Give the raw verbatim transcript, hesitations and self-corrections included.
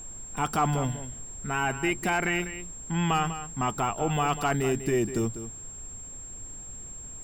Akamụ na-adịkarị mma maka ụmụaka na-eto eto.